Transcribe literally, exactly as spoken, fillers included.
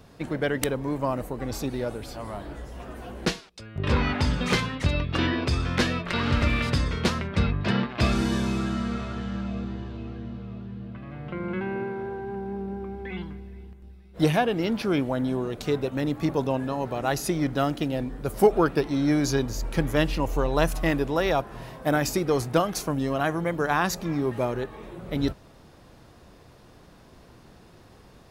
I think we better get a move on if we're going to see the others. All right. You had an injury when you were a kid that many people don't know about. I see you dunking, and the footwork that you use is conventional for a left-handed layup, and I see those dunks from you, and I remember asking you about it, and you